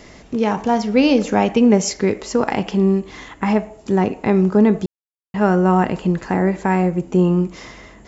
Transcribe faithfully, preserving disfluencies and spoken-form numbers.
Yeah, plus Ray is writing the script, so I can I have like I'm gonna be with her a lot. I can clarify everything.